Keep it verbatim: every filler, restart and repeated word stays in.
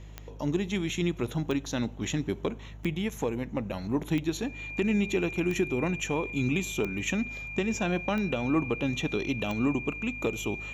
અંગ્રેજી વિષયની પ્રથમ પરીક્ષાનું ક્વેશ્ચન પેપર પીડીએફ ફોર્મેટમાં ડાઉનલોડ થઈ જશે। તેની નીચે લખેલું છે ધોરણ છ ઇંગ્લિશ સોલ્યુશન, તેની સામે પણ ડાઉનલોડ બટન છે, તો એ ડાઉનલોડ ઉપર ક્લિક કરશો